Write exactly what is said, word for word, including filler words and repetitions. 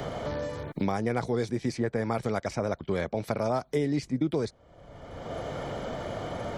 Mañana jueves diecisiete de marzo en la Casa de la Cultura de Ponferrada, el Instituto de